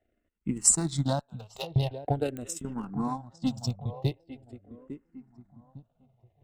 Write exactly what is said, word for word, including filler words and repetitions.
Il s'agit là de la dernière condamnation à mort exécutée